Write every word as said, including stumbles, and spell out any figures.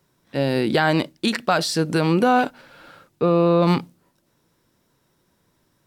Ee, yani ilk başladığımda... Iı,